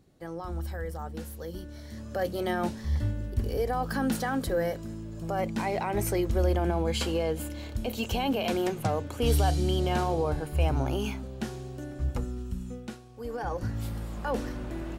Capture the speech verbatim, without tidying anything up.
along with hers, obviously. But, you know, it all comes down to it. But I honestly really don't know where she is. If you can get any info, please let me know or her family. We will. Oh,